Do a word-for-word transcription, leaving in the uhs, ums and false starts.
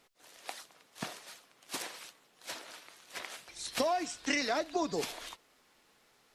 Стой, стрелять буду!